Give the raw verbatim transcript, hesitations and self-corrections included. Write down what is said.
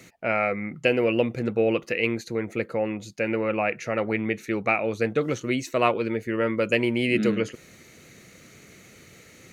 Um, then they were lumping the ball up to Ings to win flick-ons. Then they were like trying to win midfield battles. Then Douglas Luiz fell out with him, if you remember. Then he needed mm. Douglas